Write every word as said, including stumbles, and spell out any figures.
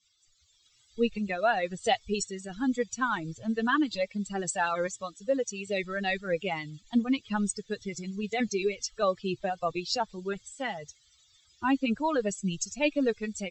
We can go over set pieces a hundred times, and the manager can tell us our responsibilities over and over again, and when it comes to put it in, we don't do it, goalkeeper Bobby Shuttleworth said. I think all of us need to take a look and take